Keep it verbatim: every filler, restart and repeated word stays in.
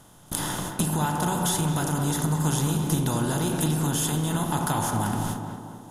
I quattro si impadroniscono così dei dollari e li consegnano a Kaufman.